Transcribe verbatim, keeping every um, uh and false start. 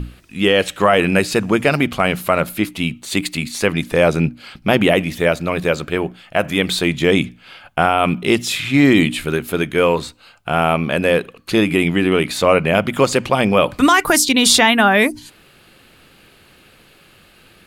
Yeah, it's great. And they said, we're going to be playing in front of fifty, sixty, seventy thousand, maybe eighty thousand, ninety thousand people at the M C G. Um, it's huge for the for the girls, um, and they're clearly getting really, really excited now because they're playing well. But my question is, Shano,